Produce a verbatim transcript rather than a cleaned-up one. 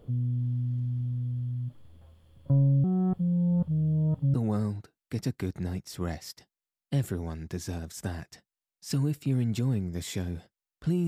The world, get a good night's rest. Everyone deserves that. So if you're enjoying the show, please